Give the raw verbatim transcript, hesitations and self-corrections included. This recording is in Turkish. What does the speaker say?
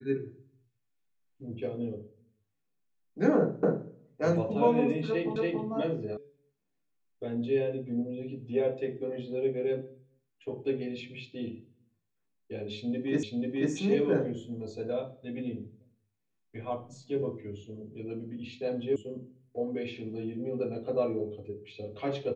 Ederim. İmkanı yok. Değil mi? Yani Batarya dediğin şey, şey gitmez ya. Bence yani günümüzdeki diğer teknolojilere göre çok da gelişmiş değil. Yani şimdi bir Kes, şimdi bir kesinlikle. şeye bakıyorsun mesela, ne bileyim, bir hard diske bakıyorsun ya da bir, bir işlemciye bakıyorsun, on beş yılda yirmi yılda ne kadar yol kat etmişler. Kaç kat